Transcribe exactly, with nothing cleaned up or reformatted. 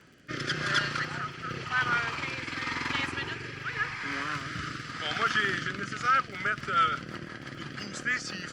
Bon, moi, j'ai le nécessaire pour mettre, euh, pour booster s'il